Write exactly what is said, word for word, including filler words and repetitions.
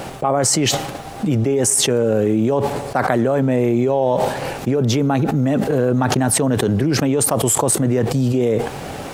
pavarësisht idejes që jo ta kalojme, jo, jo të gjejmë makinacione të ndryshme, jo status quo mediatike,